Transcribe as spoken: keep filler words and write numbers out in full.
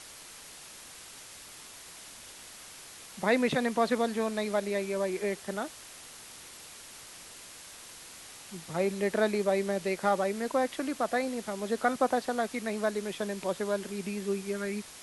भाई mission impossible जो नई वाली आई है भाई, एक ना भाई लिटरली भाई मैं देखा भाई, मेरे को एक्चुअली पता ही नहीं था, मुझे कल पता चला कि नई वाली मिशन इम्पॉसिबल रिलीज हुई है भाई।